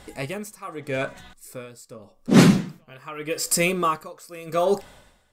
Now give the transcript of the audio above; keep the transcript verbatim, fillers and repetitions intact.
Against Harrogate, first up. And Harrogate's team, Mark Oxley in goal.